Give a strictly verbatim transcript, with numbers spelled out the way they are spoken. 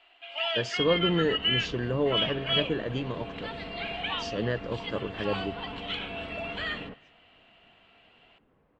بس برضو م- مش اللي هو بحب الحاجات القديمة أكتر، التسعينات أكتر والحاجات دي.